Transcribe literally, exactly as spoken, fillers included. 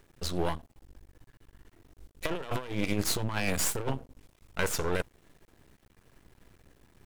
sua. E allora poi il suo maestro, adesso lo leggo